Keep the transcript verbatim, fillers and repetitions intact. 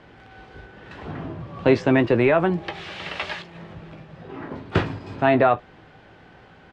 Place them into the oven. Find out